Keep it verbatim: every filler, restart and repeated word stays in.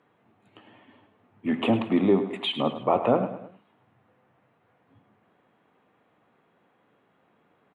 You can't believe it's not butter?